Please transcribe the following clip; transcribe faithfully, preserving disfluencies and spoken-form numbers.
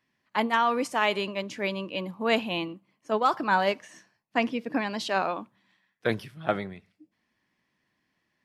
and now residing and training in Hue Hin. So welcome, Alex. Thank you for coming on the show. Thank you for having me.